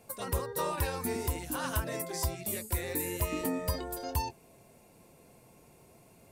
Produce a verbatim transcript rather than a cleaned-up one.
tondu tore ugi haha ni twicirie keri.